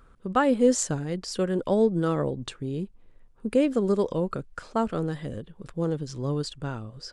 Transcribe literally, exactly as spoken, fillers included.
But by his side stood an old gnarled tree, who gave the little oak a clout on the head with one of his lowest boughs.